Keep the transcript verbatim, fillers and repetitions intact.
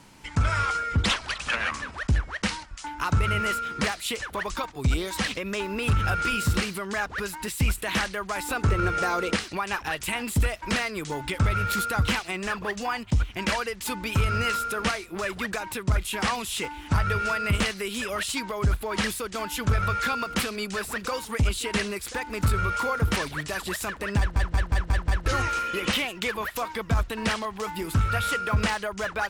I've been in this rap shit for a couple years. It made me a beast, leaving rappers deceased. I had to write something about it. Why not a ten-step manual? Get ready to start counting. Number one, in order to be in this the right way, you got to write your own shit. I don't wanna hear that he or she wrote it for you, so don't you ever come up to me with some ghost-written shit and expect me to record it for you. That's just something I, I, I, I, I do. You can't give a fuck about the number of views. That shit don't matter about